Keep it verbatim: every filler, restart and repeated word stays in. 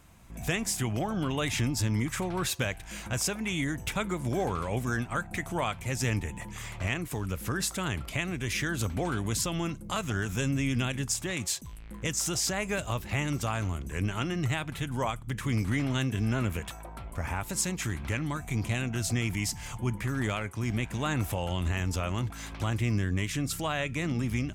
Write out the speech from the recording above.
Thanks to warm relations and mutual respect, a seventy-year tug-of-war over an Arctic rock has ended. And for the first time, Canada shares a border with someone other than the United States. It's the saga of Hans Island, an uninhabited rock between Greenland and Nunavut. For half a century, Denmark and Canada's navies would periodically make landfall on Hans Island, planting their nation's flag and leaving